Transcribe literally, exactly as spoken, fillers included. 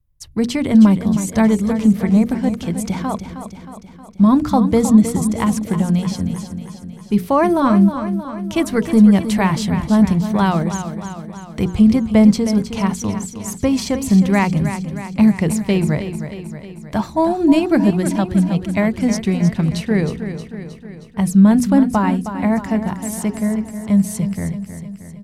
Richard and Michael started looking for neighborhood kids to help. Mom called businesses to ask for donations. Before long, kids were cleaning up trash and planting flowers. They painted benches with castles, spaceships, and dragons, Erica's favorite. The whole neighborhood was helping make Erica's dream come true. As months went by, Erica got sicker and sicker.